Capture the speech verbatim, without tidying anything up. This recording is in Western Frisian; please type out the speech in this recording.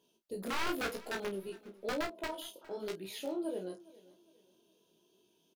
De grûn wurdt de kommende wiken oanpast om de bysûndere natuer te bewarjen.